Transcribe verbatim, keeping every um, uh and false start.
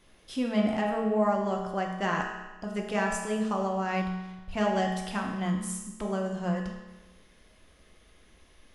human ever wore a look like that of the ghastly, hollow-eyed, pale-lipped countenance below the hood.